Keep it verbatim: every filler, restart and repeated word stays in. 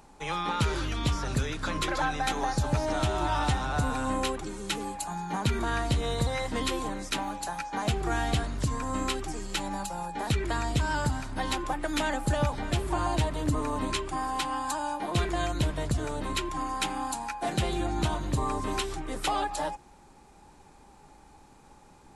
Before that